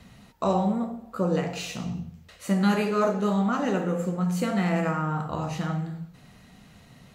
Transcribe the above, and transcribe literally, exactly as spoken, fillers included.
Home Collection. Se non ricordo male la profumazione era Ocean.